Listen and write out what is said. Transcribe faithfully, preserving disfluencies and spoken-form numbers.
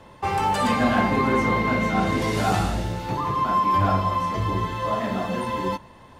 ในขณะที่พระสงฆ์พรรษาดีกาปฏิกาของสกุลก็ให้เรานึกถึง